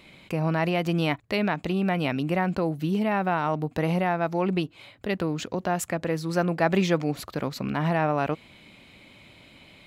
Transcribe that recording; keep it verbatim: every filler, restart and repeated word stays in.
nariadenia. Téma prijímania migrantov vyhráva alebo prehráva voľby. Preto už otázka pre Zuzanu Gabrižovú, s ktorou som nahrávala